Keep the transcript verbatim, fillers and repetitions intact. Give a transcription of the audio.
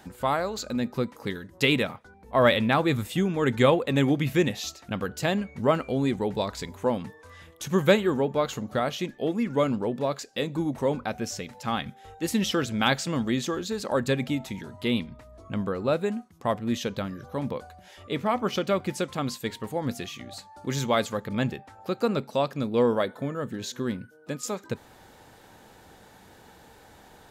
Files, and then click clear data. Alright, and now we have a few more to go, and then we'll be finished. Number ten, run only Roblox in Chrome. To prevent your Roblox from crashing, only run Roblox and Google Chrome at the same time. This ensures maximum resources are dedicated to your game. Number eleven, properly shut down your Chromebook. A proper shutdown can sometimes fix performance issues, which is why it's recommended. Click on the clock in the lower right corner of your screen, then select the